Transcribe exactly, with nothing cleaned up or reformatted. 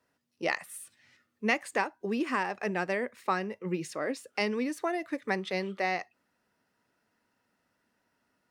Yes. Next up, we have another fun resource, and we just want to quick mention that